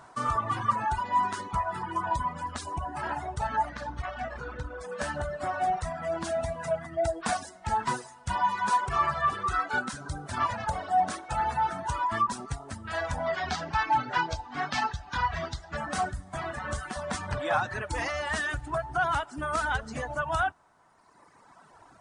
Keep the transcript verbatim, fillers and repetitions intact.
የአገር ቤት ወጣት ናት የተዋል